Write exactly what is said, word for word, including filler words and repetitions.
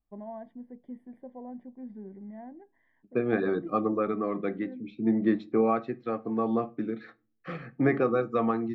Bana o ağaç mesela kesilse falan çok üzülürüm yani. O Değil mi? yüzden Evet, bir anıların orada, evet, geçmişinin geçtiği o ağaç etrafında Allah bilir ne kadar zaman